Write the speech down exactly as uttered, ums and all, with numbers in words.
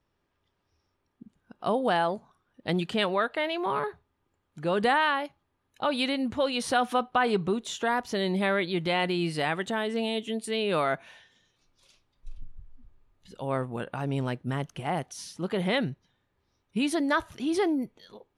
Oh, well. And you can't work anymore? Go die. Oh, you didn't pull yourself up by your bootstraps and inherit your daddy's advertising agency or... Or what, I mean, like Matt Gaetz. Look at him. He's a nothing, he's a,